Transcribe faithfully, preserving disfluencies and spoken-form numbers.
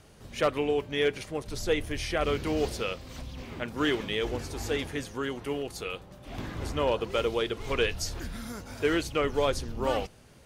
Shadow Lord Nier just wants to save his shadow daughter, and real Nier wants to save his real daughter. There's no other better way to put it. There is no right and wrong.